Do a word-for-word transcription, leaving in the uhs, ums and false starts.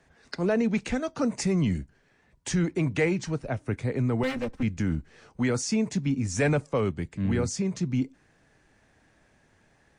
Xolani, we cannot continue to engage with Africa in the way that we do. We are seen to be xenophobic. Mm. We are seen to be